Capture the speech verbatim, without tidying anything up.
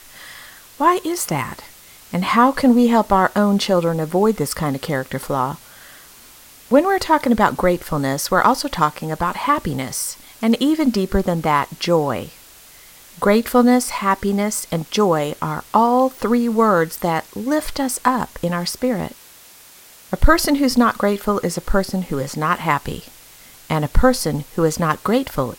Why is that? And how can we help our own children avoid this kind of character flaw? When we're talking about gratefulness, we're also talking about happiness, and even deeper than that, joy. Gratefulness, happiness, and joy are all three words that lift us up in our spirit. A person who's not grateful is a person who is not happy, and a person who is not grateful